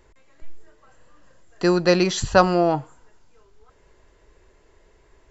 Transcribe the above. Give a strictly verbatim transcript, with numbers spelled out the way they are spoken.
ты удалишь само